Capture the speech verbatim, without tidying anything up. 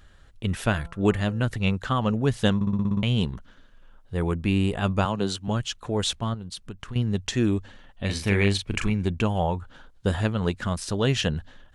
in fact, would have nothing in common with them. Name. There would be about as much correspondence between the two as there is between the dog, the heavenly constellation,